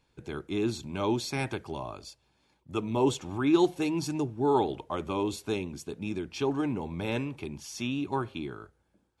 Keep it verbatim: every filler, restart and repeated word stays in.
that there is no Santa Claus. The most real things in the world are those things that neither children nor men can see or hear.